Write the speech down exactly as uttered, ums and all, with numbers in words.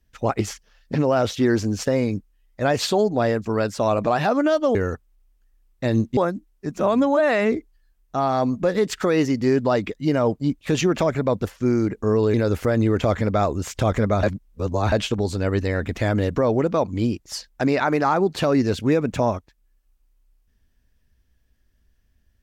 twice in the last year is insane. And I sold my infrared sauna, but I have another one. And one, it's on the way. Um, but it's crazy, dude. Like, you know, because you were talking about the food earlier, you know, the friend you were talking about was talking about vegetables and everything are contaminated. Bro, what about meats? I mean, I mean, I will tell you this. We haven't talked.